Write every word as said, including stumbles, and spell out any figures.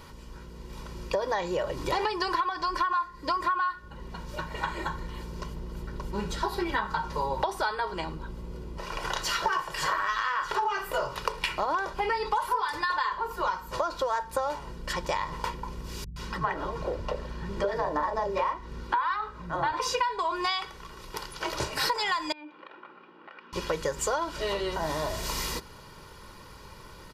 多難hiểu 이제. 할머니 눈 감아, 눈 감아, 눈 감아. 우리 차 소리랑 같아. 버스 왔나 보네 엄마. 차 왔어. 가. 차 왔어. 어? 할머니 버스 왔나 봐. 버스 왔어. 버스 왔어. 가자. 그만하고. 너는 안 왔냐? 아? 어. 나는 시간도 없네. 큰일 났네. 이뻐졌어? 네. 어.